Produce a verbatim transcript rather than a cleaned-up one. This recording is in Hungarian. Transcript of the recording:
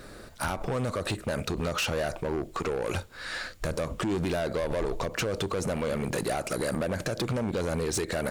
ápolnak, akik nem tudnak saját magukról. Tehát a külvilággal való kapcsolatuk az nem olyan, mint egy átlagembernek, tehát ők nem igazán érzékelnek